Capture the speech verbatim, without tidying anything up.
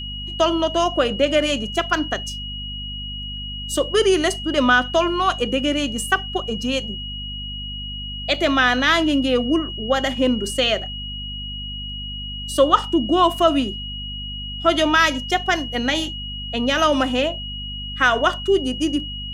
tolnoto koye degereji capantati so ɓuri lesɗude ma tolno e degereji sappo e jeeɗiɗi ete ma nange nge wul waɗa hendu seeɗa so waxtu goo fawi hojomaji capanɗe nayi e ñalawma he ha waxtuji ɗiɗi